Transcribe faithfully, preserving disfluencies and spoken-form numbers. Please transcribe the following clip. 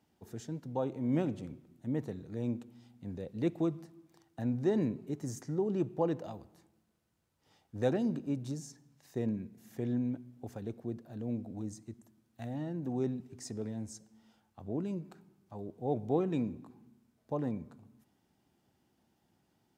coefficient by immerging a metal ring in the liquid, and then it is slowly pulled out. The ring edges thin film of a liquid along with it and will experience a boiling or boiling, pulling